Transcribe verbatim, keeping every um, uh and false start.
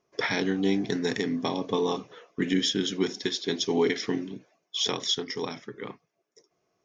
Patterning in the Mbabala reduces with distance away from south-central Africa.